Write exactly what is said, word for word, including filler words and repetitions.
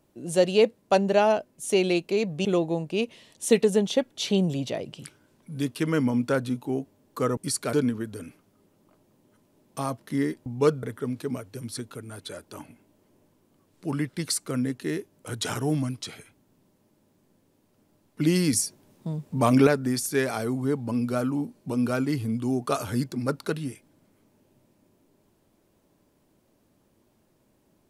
जरिए पंद्रह से लेके बीस लोगों की सिटीजनशिप छीन ली जाएगी। देखिए, मैं ममता जी को कर इसका निवेदन आपके बद कार्यक्रम के माध्यम से करना चाहता हूं। पॉलिटिक्स करने के हजारों मंच है। प्लीज बांग्लादेश से आए हुए बंगालू बंगाली हिंदुओं का हित मत करिए।